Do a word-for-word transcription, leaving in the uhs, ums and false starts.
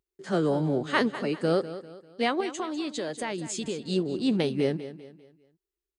特罗姆和奎格两位创业者在以 七点一五亿美元